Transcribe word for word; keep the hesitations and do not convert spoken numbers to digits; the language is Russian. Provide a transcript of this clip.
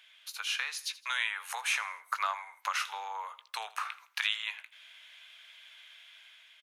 сто шесть. Ну и, в общем, к нам пошло топ три